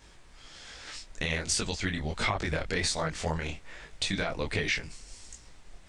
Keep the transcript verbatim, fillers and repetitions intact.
And Civil three D will copy that baseline for me to that location.